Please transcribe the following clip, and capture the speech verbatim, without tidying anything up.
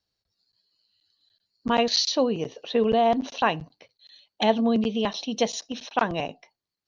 Mae'r swydd rhywle yn Ffrainc er mwyn iddi allu dysgu Ffrangeg.